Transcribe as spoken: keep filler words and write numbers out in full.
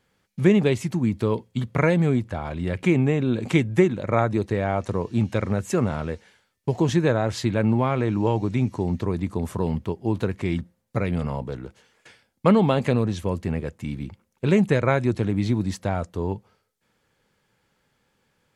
veniva istituito il Premio Italia, che, nel, che del radioteatro internazionale può considerarsi l'annuale luogo di incontro e di confronto, oltre che il Premio Nobel. Ma non mancano risvolti negativi. L'ente radiotelevisivo di Stato